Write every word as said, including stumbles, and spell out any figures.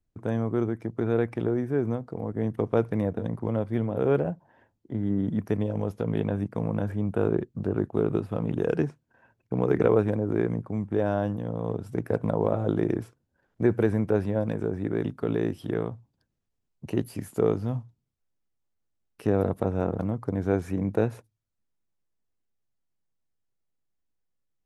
También me acuerdo que pues ahora que lo dices, ¿no? Como que mi papá tenía también como una filmadora y, y teníamos también así como una cinta de, de recuerdos familiares, como de grabaciones de mi cumpleaños, de carnavales, de presentaciones así del colegio. Qué chistoso. ¿Qué habrá pasado, no? Con esas cintas.